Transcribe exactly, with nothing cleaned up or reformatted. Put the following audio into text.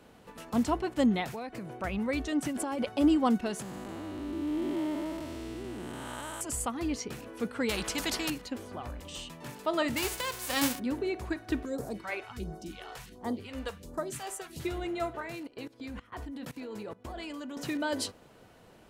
On top of the network of brain regions inside any one person, society for creativity to flourish. Follow these steps and you'll be equipped to brew a great idea. And in the process of fueling your brain, if you happen to fuel your body a little too much,